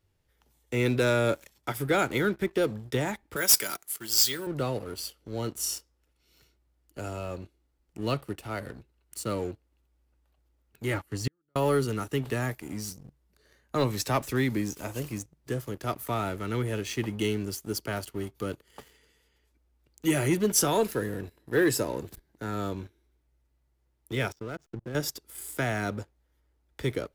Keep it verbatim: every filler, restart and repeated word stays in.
And uh, I forgot, Aaron picked up Dak Prescott for zero dollars once um, Luck retired. So, yeah, for zero dollars, and I think Dak, he's, I don't know if he's top three, but he's, I think he's definitely top five. I know he had a shitty game this, this past week, but yeah, he's been solid for Aaron. Very solid. Um, yeah, so that's the best fab pickup.